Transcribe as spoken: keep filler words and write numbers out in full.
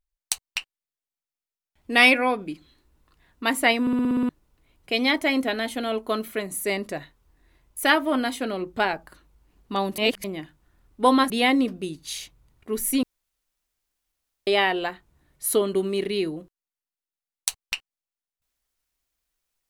Nairobi, Masai Kenyatta International Conference Center, Tsavo National Park, Mount Kenya, Bomas Diani Beach, Rusinga, Yala, Sondu Miriu.